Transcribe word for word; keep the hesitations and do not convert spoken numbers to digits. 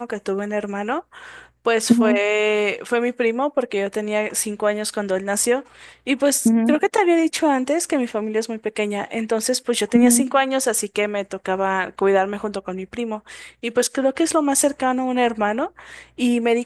que tuve un hermano, pues Ujú, fue, fue mi primo porque yo tenía cinco años cuando él nació. Y pues ujú, creo que te había dicho antes que mi familia es muy pequeña. Entonces pues yo tenía ujú, cinco años, así que me tocaba cuidarme junto con mi primo. Y pues creo que es lo más cercano a un hermano. Y me di